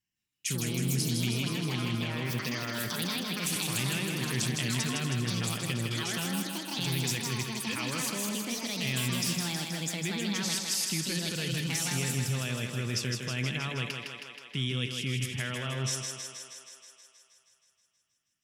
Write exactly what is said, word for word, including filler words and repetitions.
dreams mean when you know that they are finite, like there's an end to them and you're not going to reach them, which I think is like really powerful. And maybe I'm just stupid, but I didn't see it until I like really started playing it now. Like the like huge parallels